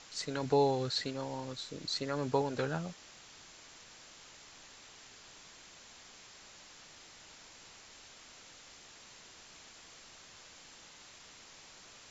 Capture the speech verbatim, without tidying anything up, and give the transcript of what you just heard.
Si no puedo, si no, si, si no me puedo controlar.